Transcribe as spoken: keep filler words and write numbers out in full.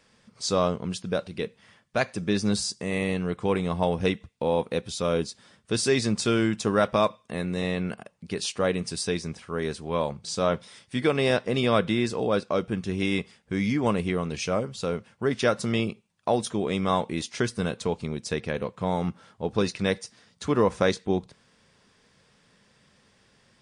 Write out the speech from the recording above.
So I'm just about to get back to business and recording a whole heap of episodes for season two to wrap up, and then get straight into season three as well. So if you've got any, any ideas, always open to hear who you want to hear on the show. So reach out to me. Old school email is Tristan at talking with T K dot com, or please connect Twitter or Facebook.